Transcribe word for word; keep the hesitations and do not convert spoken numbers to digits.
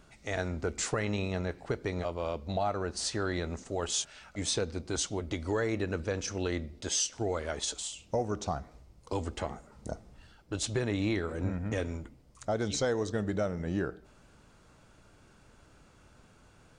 and the training and equipping of a moderate Syrian force. You said that this would degrade and eventually destroy ISIS. Over time. Over time. Yeah. It's been a year, and, mm-hmm. and I didn't you, say it was going to be done in a year.